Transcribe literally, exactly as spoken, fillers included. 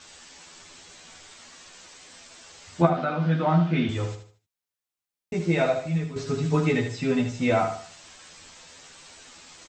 Guarda, lo credo anche io. E che alla fine questo tipo di elezione sia